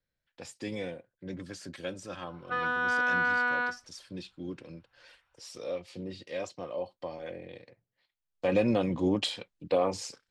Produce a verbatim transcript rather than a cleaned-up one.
dass Dinge 'ne gewisse Grenze haben und 'ne gewisse Endlichkeit. Das das finde ich gut und das, äh, finde ich erst mal auch bei bei Ländern gut, dass